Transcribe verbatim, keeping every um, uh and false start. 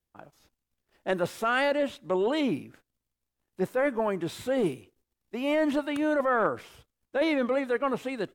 miles. And the scientists believe that they're going to see the ends of the universe. They even believe they're going to see the